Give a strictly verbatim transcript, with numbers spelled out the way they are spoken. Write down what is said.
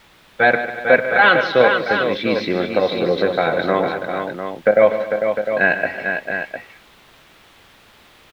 Per, per pranzo semplicissimo, il toast lo sai fare, no? Però, però eh, eh, eh.